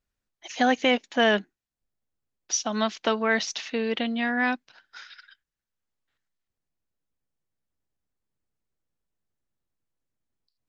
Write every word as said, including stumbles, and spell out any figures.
I feel like they have the some of the worst food in Europe.